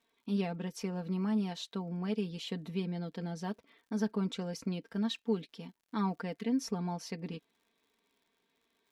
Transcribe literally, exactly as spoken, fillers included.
Я обратила внимание, что у Мэри еще две минуты назад закончилась нитка на шпульке, а у Кэтрин сломался гриф.